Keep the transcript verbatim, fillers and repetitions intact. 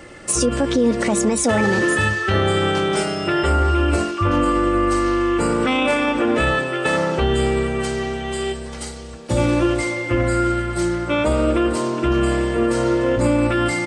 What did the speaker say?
Super cute Christmas ornaments.